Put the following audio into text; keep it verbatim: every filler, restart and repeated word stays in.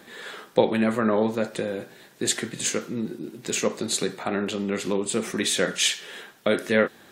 But we never know that uh, this could be disrupting, disrupting sleep patterns, and there's loads of research out there.